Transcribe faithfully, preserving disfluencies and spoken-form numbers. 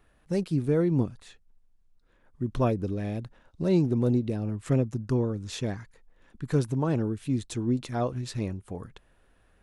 "Thank you very much," replied the lad, laying the money down in front of the door of the shack, because the miner refused to reach out his hand for it.